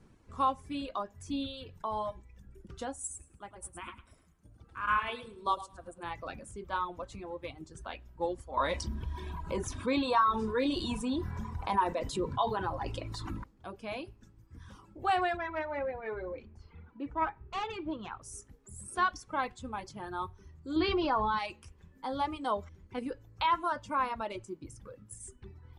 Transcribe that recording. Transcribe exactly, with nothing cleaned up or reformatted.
coffee or tea or just like a snack. I love to have a snack, like sit down watching a movie and just like go for it. It's really um really easy, and I bet you all gonna like it. Okay? Wait, wait, wait, wait, wait, wait, wait, wait, wait. Before anything else, subscribe to my channel, leave me a like, and let me know, have you ever tried Amareti biscuits?